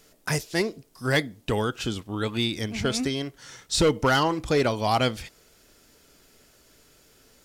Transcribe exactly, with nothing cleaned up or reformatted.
I think Greg Dortch is really interesting. Mm-hmm. So Brown played a lot of